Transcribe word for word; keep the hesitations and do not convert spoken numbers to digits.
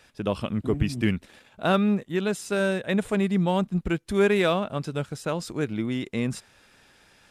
so daar gaan inkopies mm. doen. Um, julle is uh, einde van hierdie maand in Pretoria, ons het nou gesels oor Louis en